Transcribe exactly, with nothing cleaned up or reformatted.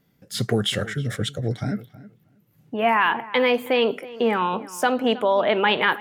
support structure the first couple of times. Yeah. And I think, you know, some people, it might not